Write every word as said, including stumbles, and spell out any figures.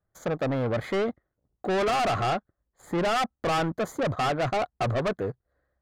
सहस्रतमे वर्षे कोलारः सिराप्रान्तस्य भागः अभवत्।